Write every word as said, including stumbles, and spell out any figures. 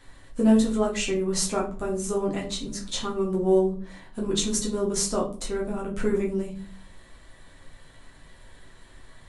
The note of luxury was struck by the Zorn etchings which hung on the wall, and which Mister Milburgh stopped to regard approvingly.